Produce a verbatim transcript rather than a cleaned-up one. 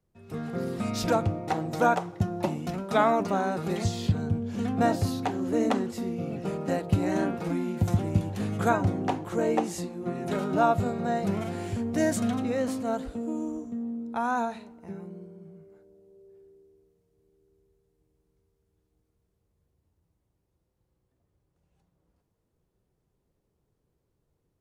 Struck on rocky ground by vision, masculinity that can't breathe free, crowned crazy with a lover man. This is not who I am.